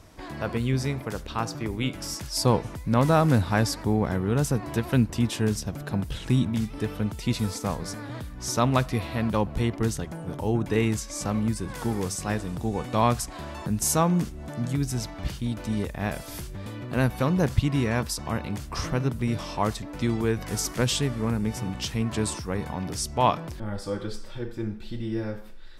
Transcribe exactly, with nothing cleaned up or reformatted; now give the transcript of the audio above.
I've been using for the past few weeks. So now that I'm in high school, I realize that different teachers have completely different teaching styles. Some like to hand out papers like the old days, some uses Google Slides and Google Docs, and some uses P D F. And I found that P D Fs are incredibly hard to deal with, especially if you want to make some changes right on the spot. Alright, so I just typed in P D F